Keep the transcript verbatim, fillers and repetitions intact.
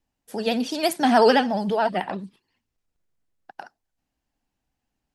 يعني في ناس مهولة الموضوع ده قوي.